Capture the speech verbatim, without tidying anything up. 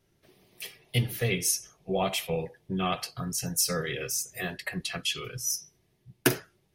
In face, watchful, not uncensorious and contemptuous.